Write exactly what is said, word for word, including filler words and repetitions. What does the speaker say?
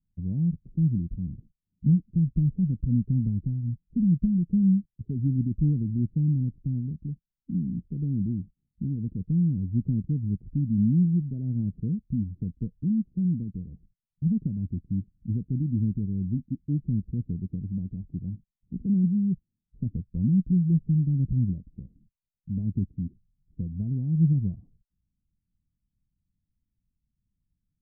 avoir, puis sans vous les prendre. Mais quand vous pensez à votre premier compte bancaire, là, tu sais, dans le temps à l'école, là, vous faisiez vos dépôts avec vos scènes dans la petite enveloppe, là. Hum, c'était bien beau. Mais avec le temps, ce compte-là vous a coûté des milliers de dollars en frais, puis vous ne faites pas une scène d'intérêt. Avec la banque Q, vous obtenez des intérêts élevés et aucun frais sur vos services bancaires courants. Autrement dit, ça fait pas mal plus de scènes dans votre enveloppe, ça. Banque Q, faites valoir vos avoirs.